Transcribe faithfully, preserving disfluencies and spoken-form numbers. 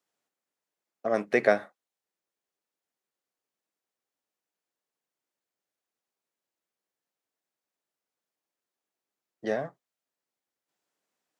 La manteca. ¿Ya?